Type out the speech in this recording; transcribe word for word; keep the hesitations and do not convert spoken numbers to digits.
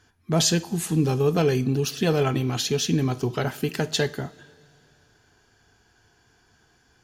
Va ser cofundador de la indústria de l'animació cinematogràfica txeca.